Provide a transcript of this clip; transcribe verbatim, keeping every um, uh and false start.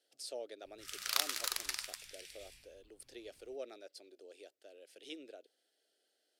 sagen där man inte kan ha ungsvakter för att L O V tre-förordnandet som det då heter förhindrar.